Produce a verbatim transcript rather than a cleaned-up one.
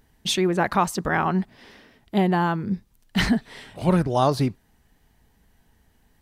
She was at Kosta Browne. And um, what a lousy